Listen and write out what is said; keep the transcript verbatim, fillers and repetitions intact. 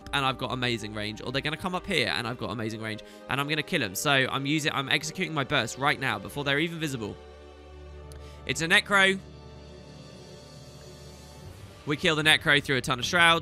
and I've got amazing range, or they're going to come up here and I've got amazing range, and I'm going to kill them. So I'm using, I'm executing my burst right now before they're even visible. It's a Necro. We kill the Necro through a ton of shrouds.